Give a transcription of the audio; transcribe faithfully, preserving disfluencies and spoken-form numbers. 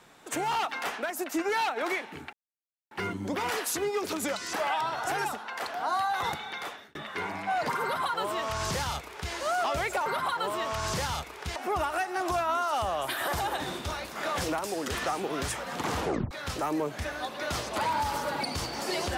좋아! 나이스 디그야! 여기! 누가 봐도 지민경 선수야! 아, 잘했어! 아! 누가 봐도 지 야! 아, 왜 이렇게 안 봐도 지 야! 앞으로 나가 있는 거야! 나 한번 올려, 나 한번 올려줘. 나 한번.